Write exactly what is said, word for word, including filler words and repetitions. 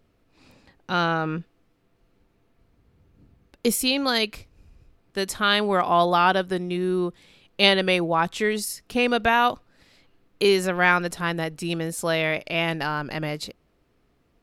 Um, it seemed like the time where a lot of the new anime watchers came about is around the time that Demon Slayer and um, M H